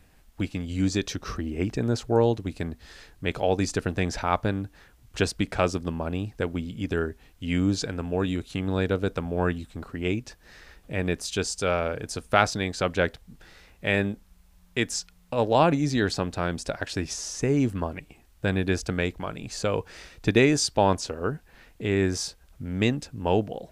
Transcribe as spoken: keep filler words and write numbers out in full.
we can use it to create in this world. We can make all these different things happen just because of the money that we either use, and the more you accumulate of it, the more you can create. And it's just, uh, it's a fascinating subject, and it's a lot easier sometimes to actually save money than it is to make money. So today's sponsor is Mint Mobile.